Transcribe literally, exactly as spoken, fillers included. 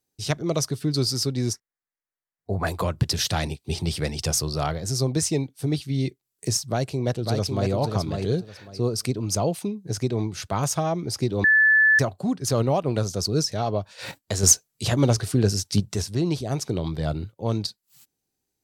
ich habe immer das Gefühl, so, es ist so dieses, oh mein Gott, bitte steinigt mich nicht, wenn ich das so sage. Es ist so ein bisschen für mich wie, ist Viking Metal so das Mallorca-Metal. So, es geht um Saufen, es geht um Spaß haben, es geht um, ist ja auch gut, ist ja auch in Ordnung, dass es das so ist, ja, aber es ist, ich habe immer das Gefühl, das ist die, das will nicht ernst genommen werden. Und